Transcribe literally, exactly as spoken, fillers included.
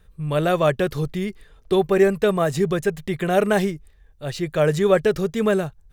मला वाटत होती तोपर्यंत माझी बचत टिकणार नाही अशी काळजी वाटत होती मला.